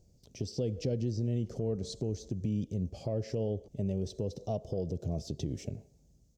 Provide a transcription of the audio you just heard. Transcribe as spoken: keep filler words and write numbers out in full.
Just like judges in any court are supposed to be impartial, and they were supposed to uphold the Constitution.